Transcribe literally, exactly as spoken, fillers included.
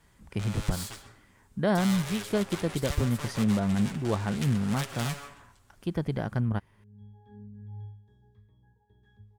kehidupan. Dan jika kita tidak punya keseimbangan dua hal ini, maka kita tidak akan meraih